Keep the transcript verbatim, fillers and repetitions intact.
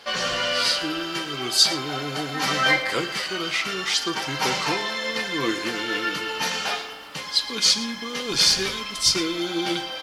Сердце, как хорошо, что ты такое. Спасибо, сердце.